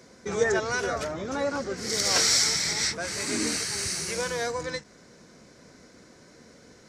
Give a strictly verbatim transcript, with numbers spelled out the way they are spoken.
जीवन